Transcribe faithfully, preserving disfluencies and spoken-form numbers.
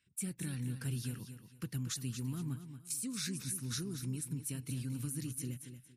театральную карьеру, потому что ее мама всю жизнь служила в местном театре юного зрителя